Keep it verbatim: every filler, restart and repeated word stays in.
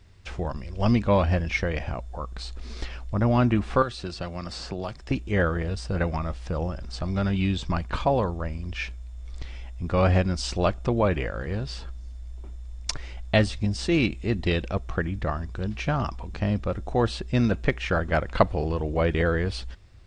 for me. Let me go ahead and show you how it works. What I want to do first is I want to select the areas that I want to fill in. So I'm going to use my color range and go ahead and select the white areas. As you can see, it did a pretty darn good job, okay? But of course in the picture I got a couple of little white areas.